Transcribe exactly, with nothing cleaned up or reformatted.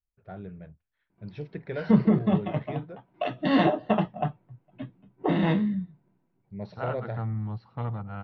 اتعلم منه. انت شفت الكلاسيكو الاخير ده؟ مسخره لا ده كان تحت. مسخرة ده.